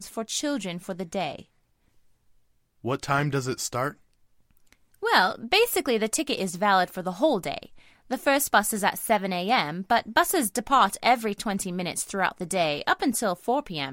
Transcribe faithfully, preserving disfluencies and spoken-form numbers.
for children for the day. What time does it start? Well, basically the ticket is valid for the whole day. The first bus is at seven a m, but buses depart every twenty minutes throughout the day up until four p m